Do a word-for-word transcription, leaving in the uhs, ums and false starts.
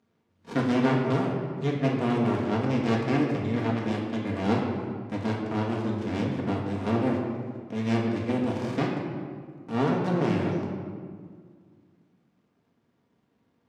So we don't know. You've been doing it how many decades and you haven't even figured out that that promising dreams about the elder being able to hear the sick on the land.